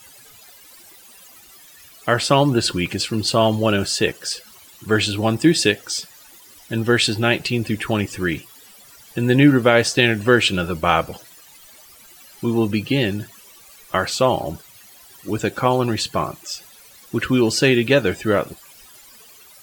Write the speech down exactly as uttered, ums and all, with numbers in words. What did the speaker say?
Our psalm this week is from Psalm one oh six, verses one through six, and verses nineteen through twenty-three, in the New Revised Standard Version of the Bible. We will begin our psalm with a call and response, which we will say together throughout